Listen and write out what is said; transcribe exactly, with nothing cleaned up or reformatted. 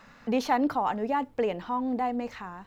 ดิฉันขออนุญาตเปลี่ยนห้องได้ไหมคะ